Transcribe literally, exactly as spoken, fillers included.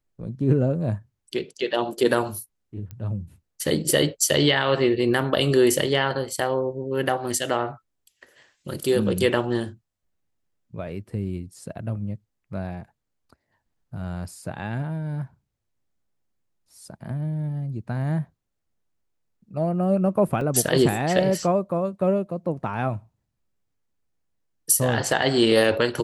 Vẫn chưa lớn à? chưa chưa đông, chưa đông. Chưa đông. xã xã xã giao thì thì năm bảy người xã giao thôi, sao đông hay xã đoàn, vẫn chưa vẫn Ừ. chưa đông nha. Vậy thì xã đông nhất là à, xã xã gì ta? Nó nó nó có phải là một Xã cái gì xã xã có có có có tồn tại không? xã, Thôi. xã gì à, quen